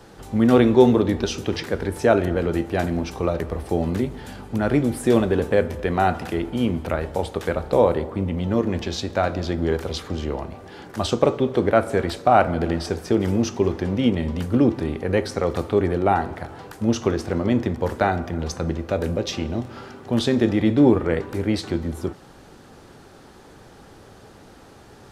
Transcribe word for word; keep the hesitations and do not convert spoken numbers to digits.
un minore ingombro di tessuto cicatriziale a livello dei piani muscolari profondi, una riduzione delle perdite ematiche intra e post-operatorie, quindi minor necessità di eseguire trasfusioni, ma soprattutto grazie al risparmio delle inserzioni muscolo-tendinee di glutei ed extrarotatori dell'anca, muscoli estremamente importanti nella stabilità del bacino, consente di ridurre il rischio di zoppicare